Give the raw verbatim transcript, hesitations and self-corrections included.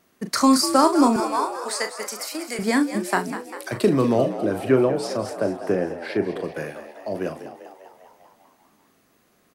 se transforme au moment où cette petite fille devient une femme. À quel moment la violence s'installe-t-elle chez votre père envers vous ?